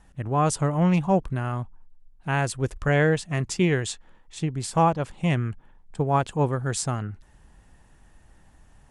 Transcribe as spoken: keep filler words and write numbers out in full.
It was her only hope now, as with prayers and tears she besought of Him to watch over her son.